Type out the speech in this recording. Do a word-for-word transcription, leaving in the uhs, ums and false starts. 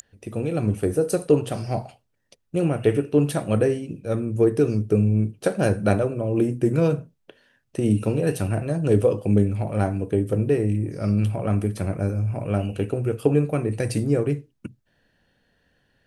thì có nghĩa là mình phải rất rất tôn trọng họ. Nhưng mà cái việc tôn trọng ở đây ừm, với từng từng chắc là đàn ông nó lý tính hơn. Thì có nghĩa là chẳng hạn nhé, người vợ của mình họ làm một cái vấn đề, ừm, họ làm việc chẳng hạn là họ làm một cái công việc không liên quan đến tài chính nhiều đi,